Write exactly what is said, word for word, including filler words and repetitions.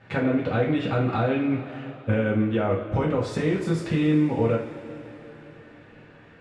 Ich kann damit eigentlich an allen ähm, ja, Point-of-Sale-Systemen oder